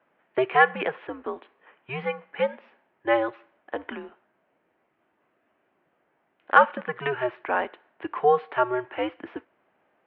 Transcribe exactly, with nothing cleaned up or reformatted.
They can be assembled using pins, nails, and glue. After the glue has dried, the coarse tamarind paste is